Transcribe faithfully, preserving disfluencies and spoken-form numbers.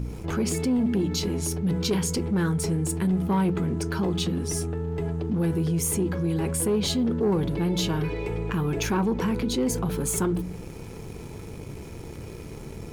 Pristine beaches, majestic mountains, and vibrant cultures. Whether you seek relaxation or adventure, our travel packages offer something